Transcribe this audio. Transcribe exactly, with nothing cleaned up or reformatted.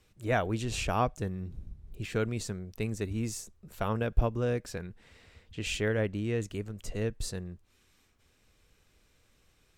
yeah, we just shopped, and he showed me some things that he's found at Publix and just shared ideas, gave him tips. And